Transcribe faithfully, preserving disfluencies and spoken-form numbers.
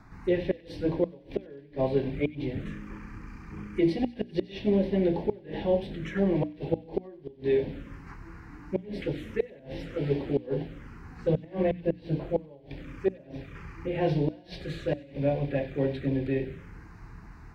if it's the chordal third, he calls it an agent, it's in a position within the chord that helps determine what the whole chord will do. When it's the fifth of the chord, so now make this a chordal fifth, it has less to say about what that chord's going to do.